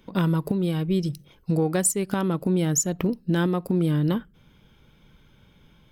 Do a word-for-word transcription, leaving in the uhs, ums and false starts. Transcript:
amakumi abiri ng'ogasseeko amakumi asatu n'amakumi ana